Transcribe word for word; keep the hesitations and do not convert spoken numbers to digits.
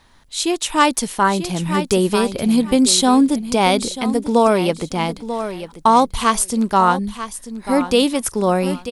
She had tried to find him, her David, and had been shown the dead and the glory of the dead, all past and gone, her David's glory.